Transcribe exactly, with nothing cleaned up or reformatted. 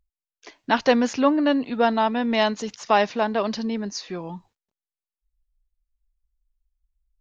Nach der misslungenen Übernahme mehren sich Zweifel an der Unternehmensführung.